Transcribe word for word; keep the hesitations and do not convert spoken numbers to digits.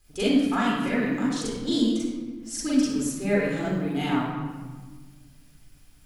Didn't find very much to eat. Squinty was very hungry now.